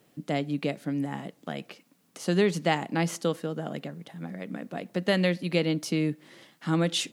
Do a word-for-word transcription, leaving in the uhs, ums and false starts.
that you get from that. Like, so there's that. And I still feel that like every time I ride my bike. But then there's, you get into how much